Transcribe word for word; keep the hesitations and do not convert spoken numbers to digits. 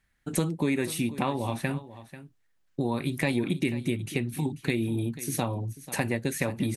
正规的渠道，我好像我应该有一点点天赋，可以至少参加个小比